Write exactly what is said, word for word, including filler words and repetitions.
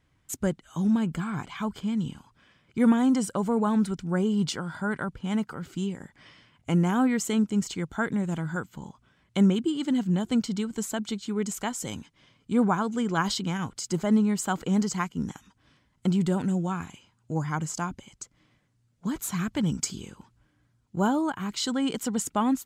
But oh my God, how can you? Your mind is overwhelmed with rage or hurt or panic or fear. And now you're saying things to your partner that are hurtful and maybe even have nothing to do with the subject you were discussing. You're wildly lashing out, defending yourself and attacking them. And you don't know why or how to stop it. What's happening to you? Well, actually, it's a response